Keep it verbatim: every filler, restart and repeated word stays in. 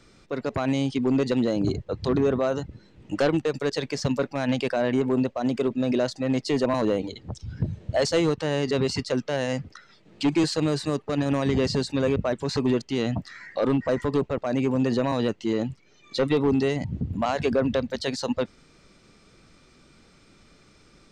ऊपर का पानी की बूंदें जम जाएंगी और थोड़ी देर बाद गर्म टेम्परेचर के संपर्क में आने के कारण ये बूंदें पानी के रूप में गिलास में नीचे जमा हो जाएंगी। ऐसा ही होता है जब एसी चलता है, क्योंकि उस समय उसमें उत्पन्न होने वाली गैसें उसमें लगे पाइपों से गुजरती है और उन पाइपों के ऊपर पानी की बूंदें जमा हो जाती है। जब ये बूंदें बाहर के गर्म टेम्परेचर के संपर्क